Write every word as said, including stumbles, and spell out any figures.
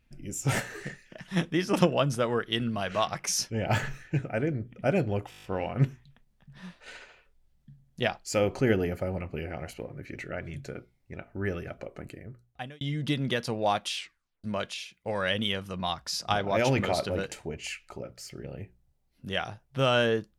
These These are the ones that were in my box. Yeah. I didn't I didn't look for one. Yeah. So clearly if I want to play a Counterspell in the future, I need to, you know, really up up my game. I know you didn't get to watch much or any of the mocks. I watched I only most caught, of like, it. Twitch clips, really. Yeah. The